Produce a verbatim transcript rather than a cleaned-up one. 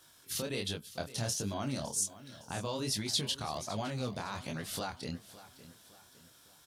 footage of, of testimonials. I have all these research calls. I want to go back and reflect and